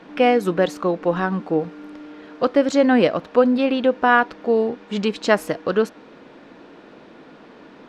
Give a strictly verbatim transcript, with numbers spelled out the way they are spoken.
také zuberskou pohanku. Otevřeno je od pondělí do pátku, vždy v čase od